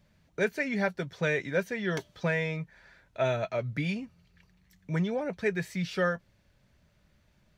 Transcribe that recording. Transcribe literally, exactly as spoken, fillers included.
let's say you have to play, let's say you're playing uh, a B. When you want to play the C sharp,